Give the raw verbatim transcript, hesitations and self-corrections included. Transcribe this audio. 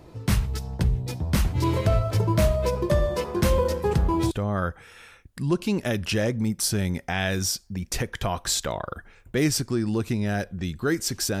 Star, looking at Jagmeet Singh as the TikTok star, basically looking at the great success